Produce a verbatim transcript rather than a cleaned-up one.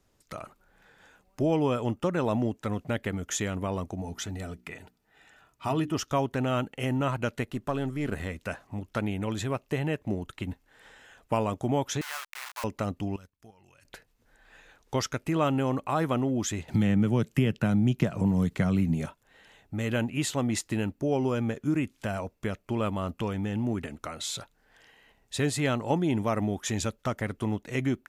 Puolue on todella muuttanut näkemyksiään vallankumouksen jälkeen. Hallituskautenaan Ennahda teki paljon virheitä, mutta niin olisivat tehneet muutkin. Vallankumouksen jälkeen valtaan tulleet puolueet. Koska tilanne on aivan uusi, me emme voi tietää, mikä on oikea linja. Meidän islamistinen puolueemme yrittää oppia tulemaan toimeen muiden kanssa. Sen sijaan omiin varmuuksiinsa takertunut Egypti